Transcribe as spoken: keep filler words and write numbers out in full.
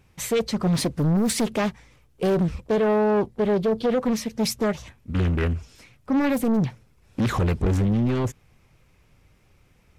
Fecha, conocer tu música, eh, pero, pero yo quiero conocer tu historia. Bien, bien. ¿Cómo eres de niño? Híjole, pues de niño